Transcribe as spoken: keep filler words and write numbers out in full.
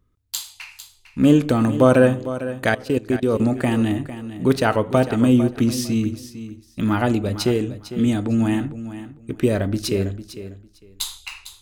Milton Obote kacel ki jo mukene gucako parti me U P C i mwaka alip acel mia abongwen ki pyera abicel.